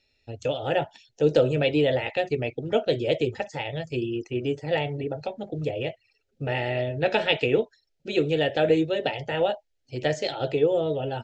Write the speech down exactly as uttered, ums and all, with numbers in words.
À, chỗ ở đâu? Tưởng tượng như mày đi Đà Lạt á, thì mày cũng rất là dễ tìm khách sạn á, thì thì đi Thái Lan, đi Bangkok nó cũng vậy á. Mà nó có hai kiểu. Ví dụ như là tao đi với bạn tao á, thì tao sẽ ở kiểu ờ, gọi là